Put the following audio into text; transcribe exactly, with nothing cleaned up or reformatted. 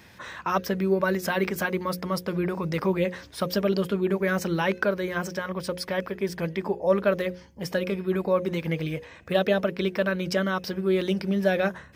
आप सभी वो वाली सारी की सारी मस्त मस्त वीडियो को देखोगे। तो सबसे पहले दोस्तों वीडियो को यहाँ से लाइक कर दे, यहाँ से चैनल को सब्सक्राइब करके इस घंटी को ऑल कर दे इस तरीके की वीडियो को और भी देखने के लिए। फिर आप यहाँ पर क्लिक करना, नीचे आना, आप सभी को ये लिंक मिल जाएगा।